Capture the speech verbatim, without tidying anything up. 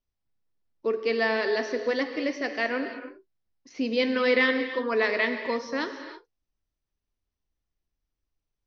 porque la, las secuelas que le sacaron, si bien no eran como la gran cosa,